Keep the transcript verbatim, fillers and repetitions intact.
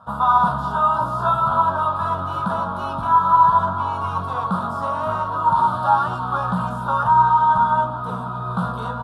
Faccio solo per dimenticarmi di te, seduta in quel ristorante che